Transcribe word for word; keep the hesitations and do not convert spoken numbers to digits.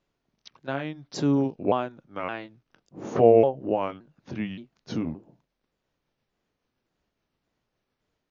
nine two one nine four one three two.